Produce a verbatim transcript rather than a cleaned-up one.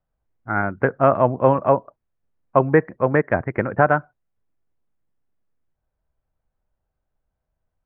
À, tự, ờ, ông, ông ông ông biết ông biết cả thiết kế nội thất á?